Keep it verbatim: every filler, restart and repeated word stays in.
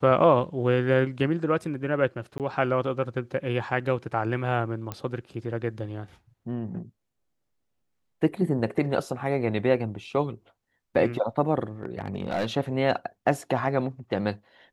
فاه والجميل دلوقتي ان الدنيا بقت مفتوحة، اللي هو تقدر تبدأ اي حاجة وتتعلمها من مصادر كتيرة جدا يعني. مم. فكرة انك تبني اصلا حاجة جانبية جنب الشغل بقت مم. يعتبر، يعني انا شايف ان هي اذكى حاجة ممكن تعملها.